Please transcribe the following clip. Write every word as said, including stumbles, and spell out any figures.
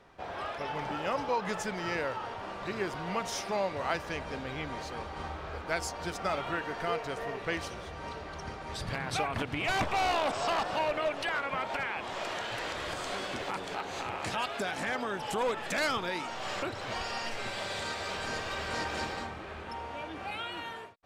But when Biyombo gets in the air, he is much stronger, I think, than Mahinmi. So that's just not a very good contest for the Pacers. This pass off to Biyombo. Oh, no doubt about that. Cock the hammer and throw it down, eight.